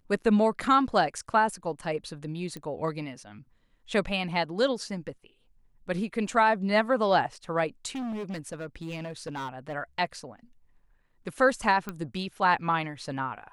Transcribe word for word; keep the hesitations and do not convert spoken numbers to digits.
With the more complex classical types of the musical organism, Chopin had little sympathy, but he contrived nevertheless to write two movements of a piano sonata that are excellent. The first half of the B-flat minor sonata,